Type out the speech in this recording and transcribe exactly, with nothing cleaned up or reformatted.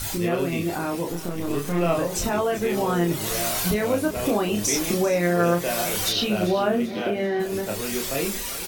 knowing uh, what was going on with her. But tell everyone, there was a point where she was in